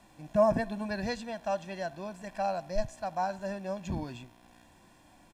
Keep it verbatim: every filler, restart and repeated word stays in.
Então, havendo o número regimental de vereadores, declaro abertos os trabalhos da reunião de hoje.